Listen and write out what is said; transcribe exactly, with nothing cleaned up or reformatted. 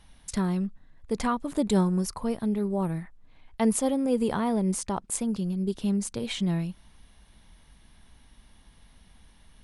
This time, the top of the dome was quite underwater, and suddenly the island stopped sinking and became stationary.